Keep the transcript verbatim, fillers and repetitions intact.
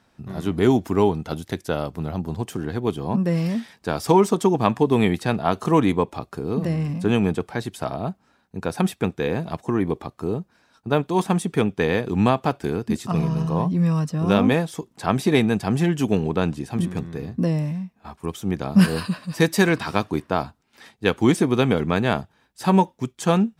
아주 매우 부러운 다주택자분을 한번 호출을 해보죠. 네. 자, 서울 서초구 반포동에 위치한 아크로 리버파크 네. 전용 면적 팔십사, 그러니까 삼십 평대 아크로 리버파크. 그다음에 또 삼십 평대 음마 아파트 대치동에 아, 있는 거. 유명하죠. 그다음에 소, 잠실에 있는 잠실주공 오 단지 삼십 평대. 음, 네. 아, 부럽습니다. 네. 세 채를 다 갖고 있다. 자, 보유세 부담이 얼마냐? 삼억 구천백삼십만